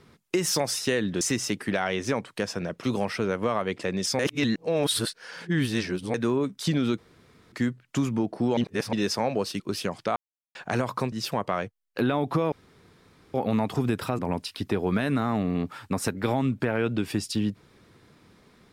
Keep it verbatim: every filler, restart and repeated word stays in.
essentiel de ces sécularisés. En tout cas, ça n'a plus grand-chose à voir avec la naissance des onze usageuses qui nous occupent tous beaucoup en décembre, aussi, aussi en retard. Alors, quand l'édition apparaît ? Là encore, on en trouve des traces dans l'Antiquité romaine, hein, on, dans cette grande période de festivités